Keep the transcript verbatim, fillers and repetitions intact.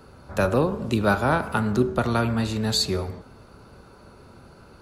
L'espectador divagà endut per la imaginació.